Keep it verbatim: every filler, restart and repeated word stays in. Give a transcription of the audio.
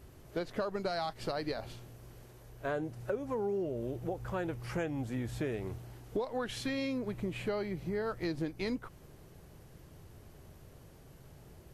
That's carbon dioxide, yes. And overall, what kind of trends are you seeing? What we're seeing, we can show you here, is an increase